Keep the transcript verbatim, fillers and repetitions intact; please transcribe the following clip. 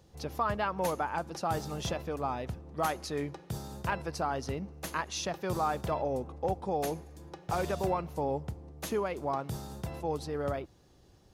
To find out more about advertising on Sheffield Live, write to advertising at sheffield live dot org or call oh one one four, two eight one, four oh eight.